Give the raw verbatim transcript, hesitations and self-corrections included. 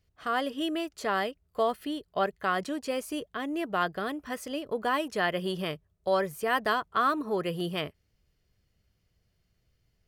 हाल ही में चाय, कॉफी और काजू जैसी अन्य बागान फसलें उगाई जा रही हैं और ज़्यादा आम हो रही हैं।